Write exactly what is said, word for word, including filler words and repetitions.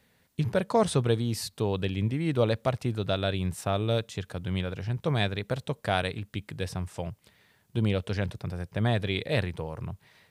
Il percorso previsto dell'individual è partito dalla Rinnsal, circa duemilatrecento metri, per toccare il Pic des Enfants, duemilaottocentottantasette metri, e il ritorno.